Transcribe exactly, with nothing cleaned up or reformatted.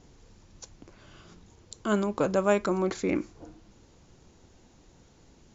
а ну ка давай ка мультфильм